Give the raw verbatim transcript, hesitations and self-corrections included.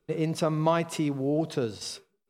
into mighty waters.